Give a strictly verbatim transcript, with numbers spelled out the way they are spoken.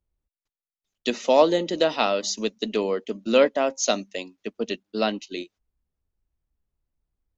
To fall into the house with the door to blurt out something, to put it bluntly.